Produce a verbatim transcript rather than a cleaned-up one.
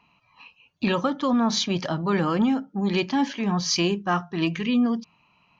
Il retourne ensuite à Bologne où il est influencé par Pellegrino.